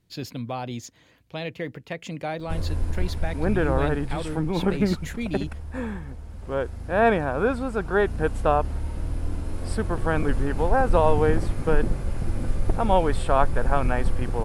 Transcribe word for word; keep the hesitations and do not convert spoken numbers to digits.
System bodies. Planetary protection guidelines that trace back to the already just Outer from Space Treaty. But anyhow, this was a great pit stop. Super friendly people, as always, but I'm always shocked at how nice people are.